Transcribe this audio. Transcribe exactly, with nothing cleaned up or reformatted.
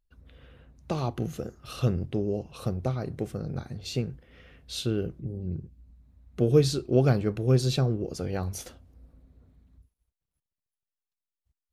大部分很多很大一部分的男性是嗯，不会是我感觉不会是像我这个样子的。